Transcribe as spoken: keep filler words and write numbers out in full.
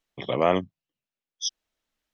el Raval